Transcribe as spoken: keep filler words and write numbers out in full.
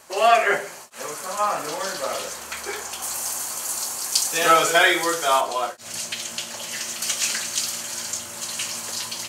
Water. It'll come on, don't worry about it. Rose, how do you work the hot water?